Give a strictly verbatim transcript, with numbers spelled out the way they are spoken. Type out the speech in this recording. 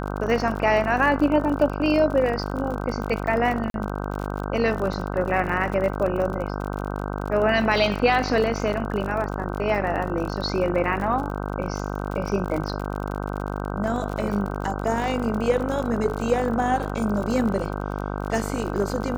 Entonces, aunque no haga quizá tanto frío, pero es como que se te calan en los huesos, pero claro, nada que ver con Londres. Pero bueno, en Valencia suele ser un clima bastante agradable, eso sí, el verano es, es intenso. No, en, acá en invierno me metí al mar en noviembre, casi los últimos